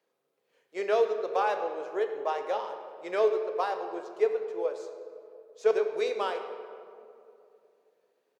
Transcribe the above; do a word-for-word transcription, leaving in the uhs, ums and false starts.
You know that the Bible was written by God. You know that the Bible was given to us so that we might